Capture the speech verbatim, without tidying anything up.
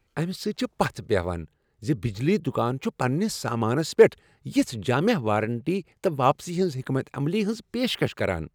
امہ سۭتۍ چھ پژھ بیہان ز بجلی دکان چھ پننس سامانس پیٹھ یژھ جامع وارنٹی تہٕ واپسی ہنٛز حکمت عملی ہنٛز پیشکش کران۔